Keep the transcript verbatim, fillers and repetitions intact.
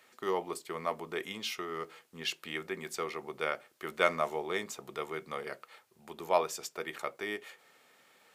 області вона буде іншою, ніж південь, і це вже буде Південна Волинь, це буде видно, як будувалися старі хати.